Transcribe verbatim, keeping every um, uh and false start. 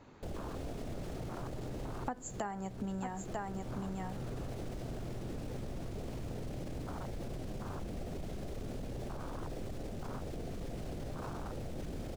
Отстань от меня, отстань от меня.